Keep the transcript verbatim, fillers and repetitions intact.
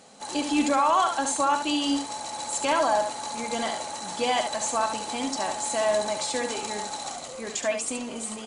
If you draw a sloppy scallop, you're going to get a sloppy pinta, so make sure that your, your tracing is neat.